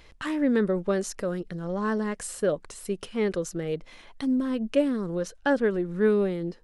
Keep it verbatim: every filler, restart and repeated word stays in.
I remember once going in a lilac silk to see candles made, and my gown was utterly ruined.